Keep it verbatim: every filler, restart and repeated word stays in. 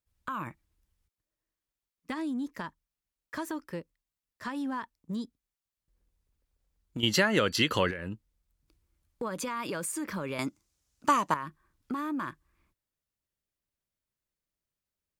二、だいに課、家族、会話に。你家有几口人？我家有四口人，爸爸、妈妈。